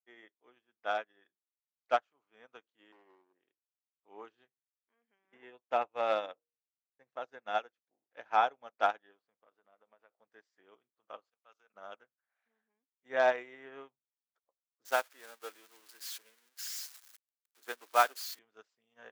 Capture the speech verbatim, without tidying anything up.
E hoje de idade tá chovendo aqui hoje, e Uhum. eu estava sem fazer nada, tipo, é raro uma tarde eu sem fazer nada, mas aconteceu, então eu estava sem fazer nada. Uhum. E aí eu zapeando ali nos streamings, vendo vários filmes assim, aí